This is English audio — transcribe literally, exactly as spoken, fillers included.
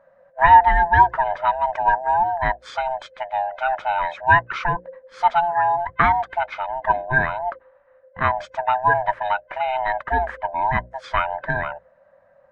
Lady welcomed him into a room that seemed to do duty as workshop, sitting room, and kitchen combined, and to be wonderfully clean and comfortable at the same time.